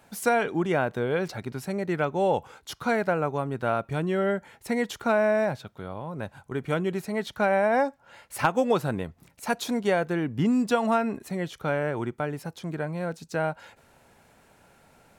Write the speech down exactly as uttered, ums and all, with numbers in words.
열 살 우리 아들 자기도 생일이라고 축하해달라고 합니다. 변율 생일 축하해 하셨고요. 네, 우리 변율이 생일 축하해. 사공오사 님 사춘기 아들 민정환 생일 축하해. 우리 빨리 사춘기랑 헤어지자.